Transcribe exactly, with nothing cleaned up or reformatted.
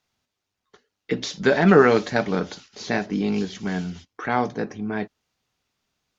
"It's the Emerald Tablet," said the Englishman, proud that he might.